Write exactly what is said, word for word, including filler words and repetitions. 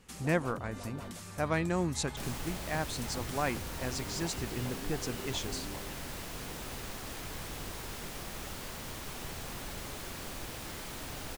Never, I think, have I known such complete absence of light as existed in the pits of Issus.